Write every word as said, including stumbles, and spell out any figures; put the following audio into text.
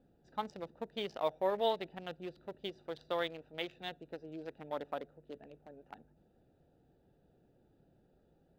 This concept of cookies are horrible. They cannot use cookies for storing information in it because the user can modify the cookie at any point in time.